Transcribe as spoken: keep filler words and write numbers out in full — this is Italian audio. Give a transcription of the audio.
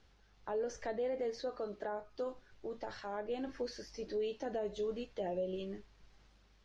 Allo scadere del suo contratto, Uta Hagen fu sostituita da Judith Evelyn.